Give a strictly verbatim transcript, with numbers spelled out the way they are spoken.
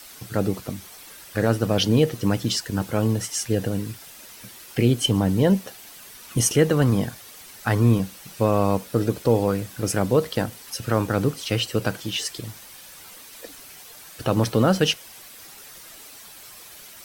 продуктам. Гораздо важнее это тематическая направленность исследований. Третий момент. Исследования, они в продуктовой разработке, в цифровом продукте чаще всего тактические. Потому что у нас очень